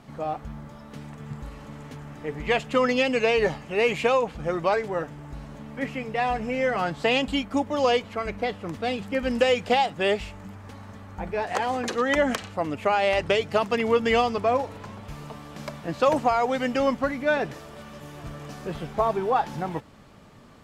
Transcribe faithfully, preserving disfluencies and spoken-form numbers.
If you're just tuning in today, today's show, everybody, we're fishing down here on Santee Cooper Lake, trying to catch some Thanksgiving Day catfish. I got Alan Greer from the Triad Bait Company with me on the boat. And so far, we've been doing pretty good. This is probably what, number